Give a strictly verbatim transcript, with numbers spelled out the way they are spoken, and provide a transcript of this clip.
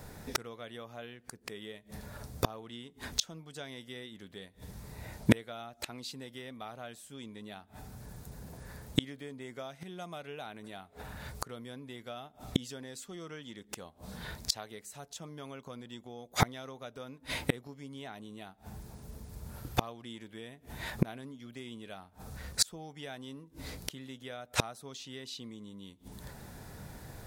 들어가려 할 그때에 바울이 천부장에게 이르되 내가 당신에게 말할 수 있느냐? 이르되 네가 헬라 말을 아느냐? 그러면 네가 이전에 소요를 일으켜 자객 사천 명을 거느리고 광야로 가던 애굽인이 아니냐? 바울이 이르되 나는 유대인이라 소읍이 아닌 길리기아 다소시의 시민이니